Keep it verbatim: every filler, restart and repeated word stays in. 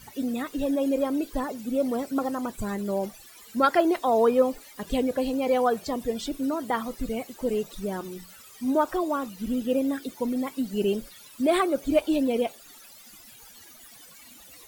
inya ihenya-inĩ rĩa mita ngiri ĩmwe magana matano. Mwaka-inĩ o ũyũ akĩhanyũka ihenya rĩa World Championship no ndahotire kũrĩkia. Mwaka wa ngiri igĩrĩ na ikũmi na igĩrĩ nĩ hanyũkire ihenya rĩa